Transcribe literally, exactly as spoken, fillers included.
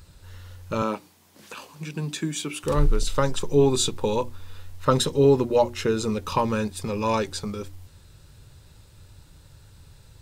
Uh, one hundred and two subscribers. Thanks for all the support. Thanks for all the watchers and the comments and the likes and the